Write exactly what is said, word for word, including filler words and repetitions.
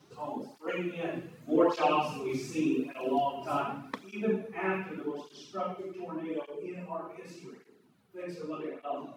was homeless, bringing in more jobs than we've seen in a long time. Even after the most destructive tornado in our history, things are looking up.